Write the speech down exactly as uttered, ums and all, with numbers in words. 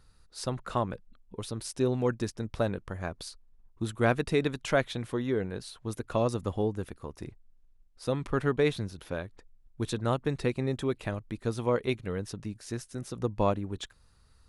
Some comet, or some still more distant planet perhaps, whose gravitative attraction for Uranus was the cause of the whole difficulty. Some perturbations, in fact, which had not been taken into account because of our ignorance of the existence of the body which